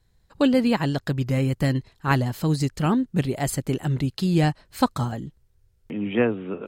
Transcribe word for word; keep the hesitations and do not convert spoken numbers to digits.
والذي علق بداية على فوز ترامب بالرئاسة الأمريكية فقال: إنجاز